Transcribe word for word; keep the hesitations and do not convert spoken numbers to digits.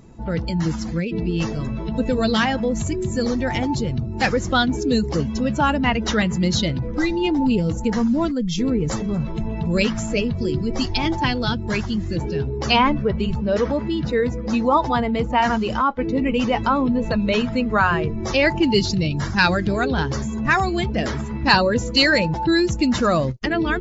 in this great vehicle with a reliable six-cylinder engine that responds smoothly to its automatic transmission. Premium wheels give a more luxurious look. Brake safely with the anti-lock braking system. And with these notable features, you won't want to miss out on the opportunity to own this amazing ride. Air conditioning, power door locks, power windows, power steering, cruise control, and alarm